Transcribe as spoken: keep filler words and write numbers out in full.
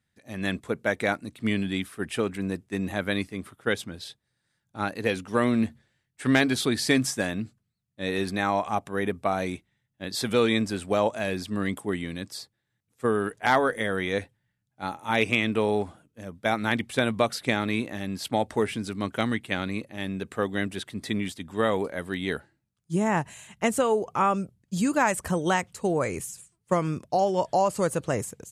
and then put back out in the community for children that didn't have anything for Christmas. Uh, it has grown tremendously since then. It is now operated by uh, civilians as well as Marine Corps units. For our area, uh, I handle about ninety percent of Bucks County and small portions of Montgomery County, and the program just continues to grow every year. Yeah. And so um, you guys collect toys from all all sorts of places.